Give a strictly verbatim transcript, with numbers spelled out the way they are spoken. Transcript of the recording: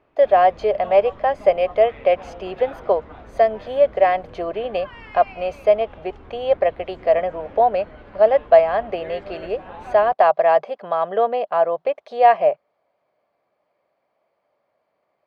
राज्य America senator Ted Stevens को संघीय ग्रैंड जूरी ने अपने सेनेट वित्तीय प्रकटीकरण रूपों में गलत बयान देने के लिए सात आपराधिक मामलों में आरोपित किया है।